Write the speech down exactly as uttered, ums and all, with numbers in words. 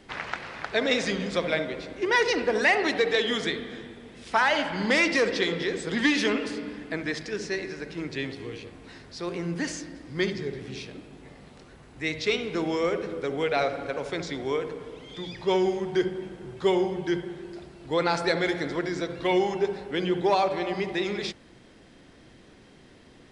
Amazing use of language. Imagine the language that they're using. Five major changes, revisions, and they still say it is the King James Version. So in this major revision, they changed the word, the word, uh, that offensive word, to goad, goad. Go and ask the Americans, what is a goad? When you go out, when you meet the English